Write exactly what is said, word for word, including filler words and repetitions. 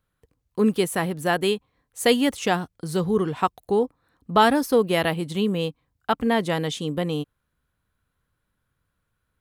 ان کے صاحبزادے سید شاہ ظہور الحق کو بارہ سو گیارہ ہجری میں اپنا جانشین بنے ۔